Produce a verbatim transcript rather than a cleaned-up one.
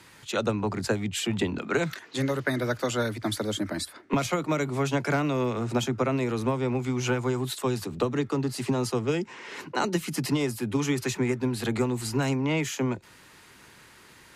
Adam Bogrycewicz, dzień dobry. Dzień dobry, panie redaktorze, witam serdecznie państwa. Marszałek Marek Woźniak rano w naszej porannej rozmowie mówił, że województwo jest w dobrej kondycji finansowej, a deficyt nie jest duży, jesteśmy jednym z regionów z najmniejszym